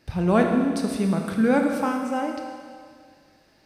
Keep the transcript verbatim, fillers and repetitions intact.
ein paar Leuten zur Firma Klör gefahren seid